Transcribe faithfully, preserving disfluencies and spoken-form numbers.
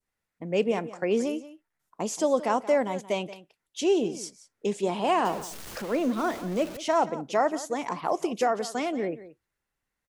and maybe I'm crazy, I still look out there and I think, geez, if you have Kareem Hunt and Nick Chubb and Jarvis Land, a healthy Jarvis Landry,